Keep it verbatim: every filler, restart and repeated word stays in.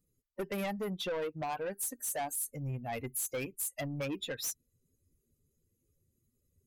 The band enjoyed moderate success in the United States and major